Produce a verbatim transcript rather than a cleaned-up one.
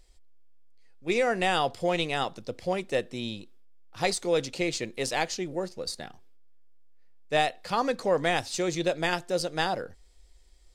We are now pointing out that the point that the high school education is actually worthless now. That Common Core math shows you that math doesn't matter.